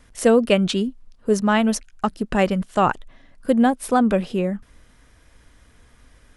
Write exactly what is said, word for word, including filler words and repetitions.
So Genji, whose mind was occupied in thought, could not slumber here.